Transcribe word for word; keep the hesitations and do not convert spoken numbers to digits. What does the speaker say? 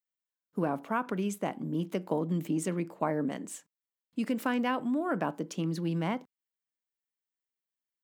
who have properties that meet the Golden Visa requirements. You can find out more about the teams we met